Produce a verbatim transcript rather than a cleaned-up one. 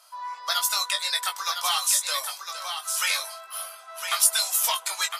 But I'm still getting a couple of bucks, though. Real. I'm still fucking with